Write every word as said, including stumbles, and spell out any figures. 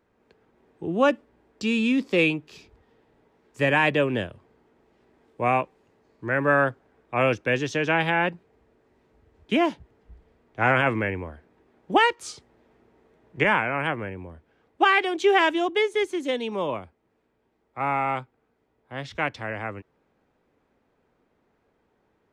What do you think that I don't know? Well, remember all those businesses I had? Yeah. I don't have them anymore. What? Yeah, I don't have them anymore. Why don't you have your businesses anymore? Uh, I just got tired of having...